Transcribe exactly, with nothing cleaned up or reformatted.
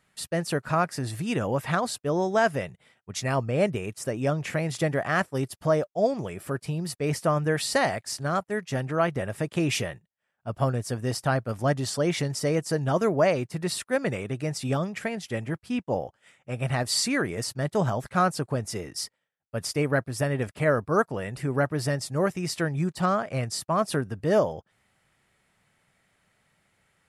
Spencer Cox's veto of House Bill eleven, which now mandates that young transgender athletes play only for teams based on their sex, not their gender identification. Opponents of this type of legislation say it's another way to discriminate against young transgender people and can have serious mental health consequences. But State Representative Kara Birkeland, who represents northeastern Utah and sponsored the bill,